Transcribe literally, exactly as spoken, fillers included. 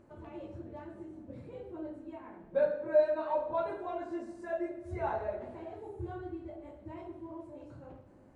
Dat hij heeft gedaan sinds het begin van het jaar. En hij heeft heel veel plannen die de duivel voor ons heeft